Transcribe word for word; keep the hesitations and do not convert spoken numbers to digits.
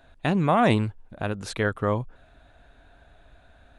"And mine," added the Scarecrow.